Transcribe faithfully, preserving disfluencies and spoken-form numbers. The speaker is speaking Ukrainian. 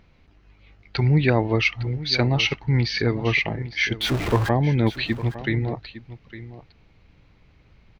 Тому я вважаю, вся наша комісія вважає, що цю програму необхідно приймати.